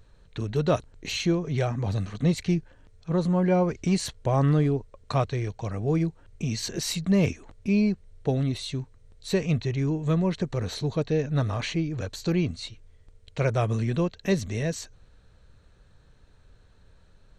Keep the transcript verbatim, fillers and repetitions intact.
Тут додати, що я, Богдан Рудницький, розмовляв із панною Катею Коровою із Сіднею. І повністю це інтерв'ю ви можете переслухати на нашій веб-сторінці дабл ю дабл ю дабл ю крапка ес бі ес